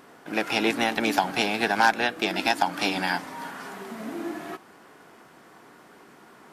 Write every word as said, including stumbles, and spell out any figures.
เพลย์ลิสต์เนี่ยจะมีสองเพลงก็คือสามารถเลื่อนเปลี่ยนได้แค่สองเพลงนะครับ